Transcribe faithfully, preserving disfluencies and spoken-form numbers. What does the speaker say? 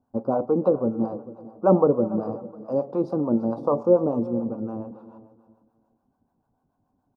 carpenter बनना है, plumber बनना है, इलेक्ट्रीशियन बनना है, सॉफ्टवेयर मैनेजमेंट बनना है,